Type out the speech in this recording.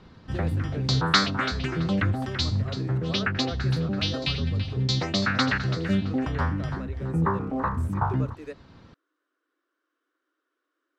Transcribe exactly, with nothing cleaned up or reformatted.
ಬರ್ತಿದೆ.